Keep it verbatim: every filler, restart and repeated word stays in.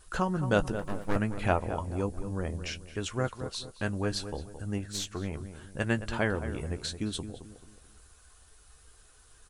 A common method of running cattle on the open range is reckless and wasteful in the extreme and entirely inexcusable.